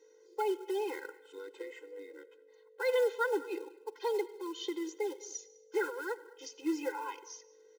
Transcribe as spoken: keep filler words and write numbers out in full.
Right there. Citation needed. Right in front of you. What kind of bullshit is this? Here, just use your eyes.